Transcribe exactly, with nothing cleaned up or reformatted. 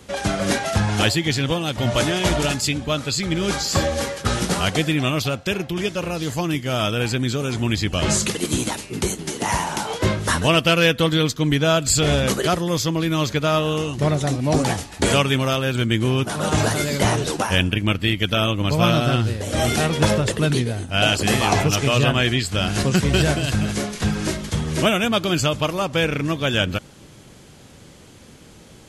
Així que si ens volen acompanyar durant cinquanta-cinc minuts, aquí tenim la nostra tertulieta radiofònica de les emissores municipals. Bona tarda a tots els convidats. eh, Carlos Somalinos, què tal? Bona tarda, molt bé. Jordi Morales, benvingut. Enric Martí, què tal, com es fa? Bona tarda, la tarda està esplèndida. Ah, sí, una cosa mai vista. Bueno, anem a començar a parlar per no callar.